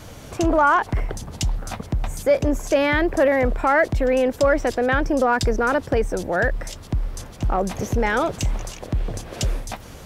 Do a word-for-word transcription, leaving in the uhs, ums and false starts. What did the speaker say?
block, sit and stand, put her in park to reinforce that the mounting block is not a place of work. I'll dismount.